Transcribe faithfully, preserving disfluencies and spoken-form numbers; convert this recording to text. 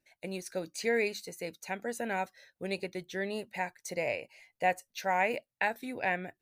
and use code T R H to save ten percent off when you get the Journey pack today. That's try F U M